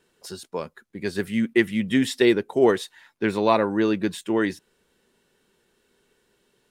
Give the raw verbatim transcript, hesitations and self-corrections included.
this book, because if you if you do stay the course, there's a lot of really good stories